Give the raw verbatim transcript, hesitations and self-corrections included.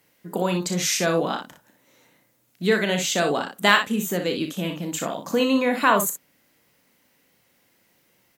going to show up. You're going to show up. That piece of it you can't control. Cleaning your house.